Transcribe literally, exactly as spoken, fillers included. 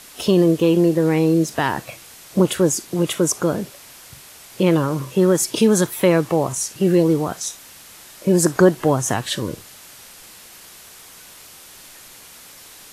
Keenan gave me the reins back, which was which was good. You know, he was he was a fair boss. He really was. He was a good boss, actually.